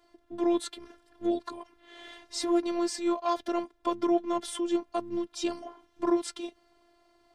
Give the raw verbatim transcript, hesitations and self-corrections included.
Бродским, Волкова. Сегодня мы с ее автором подробно обсудим одну тему. Бродский